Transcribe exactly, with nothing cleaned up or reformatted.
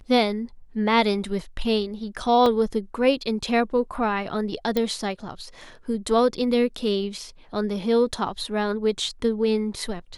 Then, maddened with pain, he called with a great and terrible cry on the other Cyclops, who dwelt in their caves on the hilltops round which the wind swept.